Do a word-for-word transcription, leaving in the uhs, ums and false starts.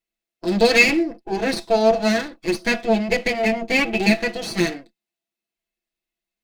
Ondoren, Urrezko Horda estatu independente bilakatu zen.